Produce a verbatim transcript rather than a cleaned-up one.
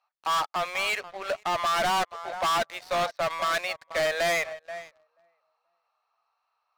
आ अमीर उल अमाराक उपाधि सँ सम्मानित कयलनि।